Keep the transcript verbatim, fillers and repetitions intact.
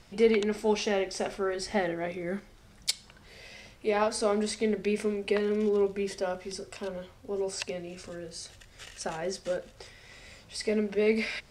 He did it in a full shed except for his head right here. Yeah, so I'm just going to beef him, get him a little beefed up. He's kind of a little skinny for his size, but just get him big.